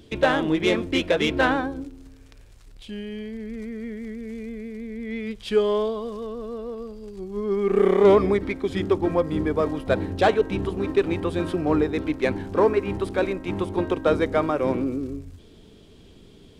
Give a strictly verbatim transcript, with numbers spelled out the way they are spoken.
Muy bien picadita. Chicharrón muy picosito como a mí me va a gustar. Chayotitos muy tiernitos en su mole de pipián. Romeritos calientitos con tortas de camarón.